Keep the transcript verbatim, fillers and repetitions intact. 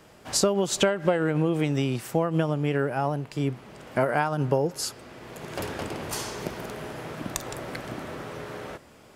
So we'll start by removing the four millimeter Allen key or Allen bolts.